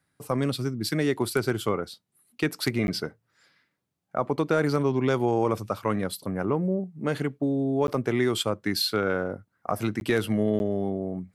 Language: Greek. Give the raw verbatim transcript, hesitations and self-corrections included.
θα μείνω σε αυτή την πισίνα για είκοσι τέσσερις ώρες. Και έτσι ξεκίνησε. Από τότε άρχισα να το δουλεύω όλα αυτά τα χρόνια στο μυαλό μου, μέχρι που όταν τελείωσα τις ε, αθλητικές μου